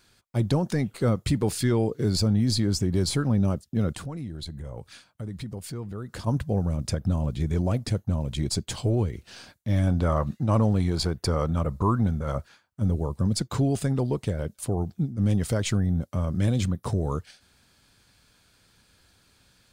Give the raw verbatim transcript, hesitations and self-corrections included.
I don't think uh, people feel as uneasy as they did, certainly not, you know, twenty years ago. I think people feel very comfortable around technology. They like technology. It's a toy. And um, not only is it uh, not a burden in the in the workroom, it's a cool thing to look at for the manufacturing uh, management core.